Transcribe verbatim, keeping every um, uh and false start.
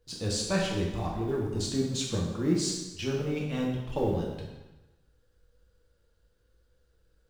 especially popular with the students from Greece, Germany, and Poland.